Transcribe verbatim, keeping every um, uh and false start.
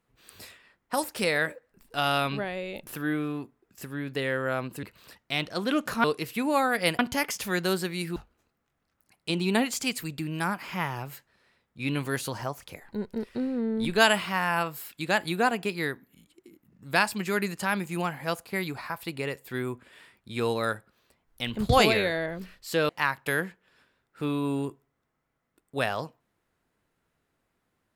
healthcare um, right. through through their um, through and a little con- if you are in context for those of you who in the United States we do not have universal healthcare. Mm-mm-mm. You gotta have you got you gotta get your vast majority of the time if you want healthcare you have to get it through your employer. employer. So actor who well